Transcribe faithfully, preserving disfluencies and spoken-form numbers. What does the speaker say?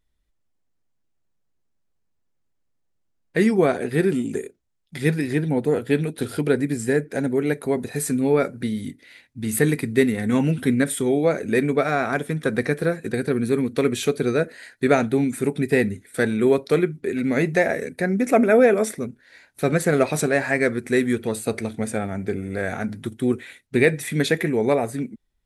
ايوه، غير ال... غير غير موضوع، غير نقطة الخبرة دي بالذات. انا بقول لك هو بتحس ان هو بي... بيسلك الدنيا. يعني هو ممكن نفسه هو، لانه بقى عارف انت الدكاترة الدكاترة بالنسبة لهم الطالب الشاطر ده بيبقى عندهم في ركن تاني. فاللي هو الطالب المعيد ده كان بيطلع من الاوائل اصلا. فمثلا لو حصل اي حاجة بتلاقيه بيتوسط لك مثلا عند ال... عند الدكتور. بجد في مشاكل والله العظيم.